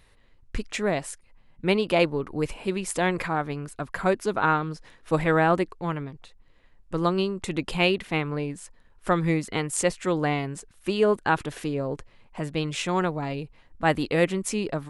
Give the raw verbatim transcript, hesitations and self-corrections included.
Picturesque, many gabled with heavy stone carvings of coats of arms for heraldic ornament, belonging to decayed families from whose ancestral lands field after field has been shorn away by the urgency of